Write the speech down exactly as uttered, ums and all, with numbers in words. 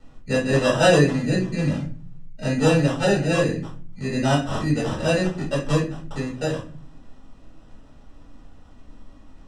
because there's a higher resistance, and during the high period, you do not see the status effect to effect.